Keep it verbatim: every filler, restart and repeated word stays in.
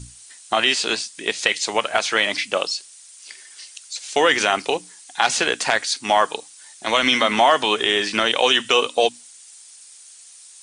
Now these are the effects of what acid rain actually does. So for example, acid attacks marble. And what I mean by marble is, you know, all your build all